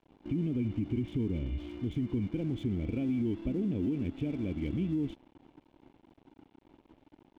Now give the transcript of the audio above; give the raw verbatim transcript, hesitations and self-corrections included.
veintiuno a veintitrés horas nos encontramos en la radio para una buena charla de amigos